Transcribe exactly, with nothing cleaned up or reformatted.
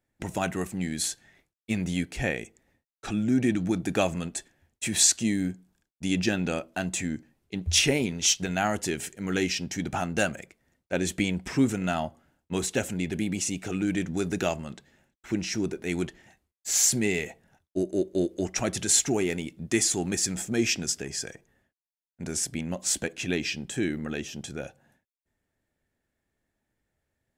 provider of news in the U K, colluded with the government to skew the agenda and to in change the narrative in relation to the pandemic. That is being proven now. Most definitely the B B C colluded with the government to ensure that they would smear or, or, or, or try to destroy any dis or misinformation, as they say. And there's been much speculation too in relation to their